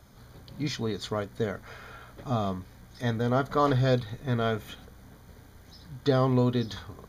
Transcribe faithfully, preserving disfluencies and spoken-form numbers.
Usually it's right there. Um, and then I've gone ahead and I've downloaded